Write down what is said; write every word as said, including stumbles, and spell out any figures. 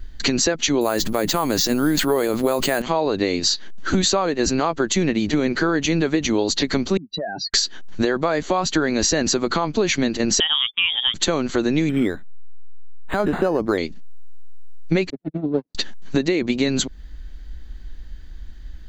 conceptualized by Thomas and Ruth Roy of Wellcat Holidays, who saw it as an opportunity to encourage individuals to complete tasks, thereby fostering a sense of accomplishment and tone for the new year. How to celebrate. Make a to-do list. The day begins